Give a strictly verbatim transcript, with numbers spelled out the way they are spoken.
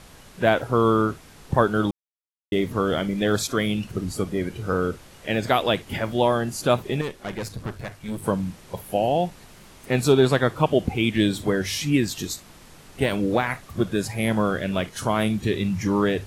that her partner gave her. I mean, they're estranged, but he still gave it to her. And it's got, like, Kevlar and stuff in it, I guess, to protect you from a fall. And so there's, like, a couple pages where she is just getting whacked with this hammer and, like, trying to endure it